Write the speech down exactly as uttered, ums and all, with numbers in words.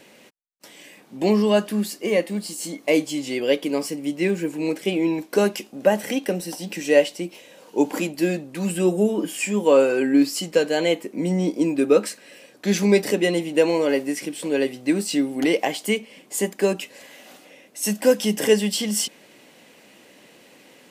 Bonjour à tous et à toutes, ici I T Jailbreak et dans cette vidéo je vais vous montrer une coque batterie comme ceci que j'ai acheté au prix de douze euros sur euh, le site internet Mini in the Box, que je vous mettrai bien évidemment dans la description de la vidéo si vous voulez acheter cette coque. Cette coque est très utile si